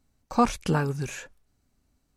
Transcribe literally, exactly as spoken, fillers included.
Kortlagður.